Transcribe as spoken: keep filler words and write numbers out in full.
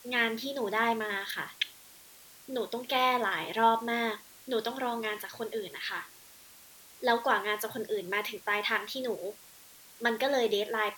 งานที่หนูได้มาค่ะหนูต้องแก้หลายรอบมากหนูต้องรองานจากคนอื่นนะคะแล้วกว่างานจากคนอื่นมาถึงปลายทางที่หนูมันก็เลยเดดไลน์